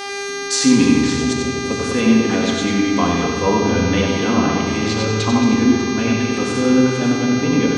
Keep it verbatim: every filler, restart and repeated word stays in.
Seeming for the thing as viewed by the vulgar naked eye is a tiny hoop made of the third feminine finger.